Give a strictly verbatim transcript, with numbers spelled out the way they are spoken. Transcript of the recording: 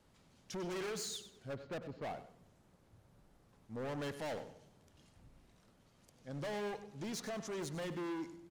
Two leaders have stepped aside. More may follow. And though these countries may be